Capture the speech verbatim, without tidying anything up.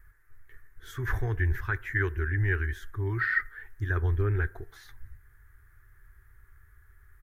Souffrant d'une fracture de l'humérus gauche, il abandonne la course.